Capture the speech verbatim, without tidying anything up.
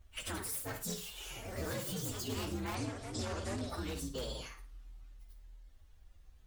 Quand sportif refuse de tuer l'animal et ordonne qu'on le libère.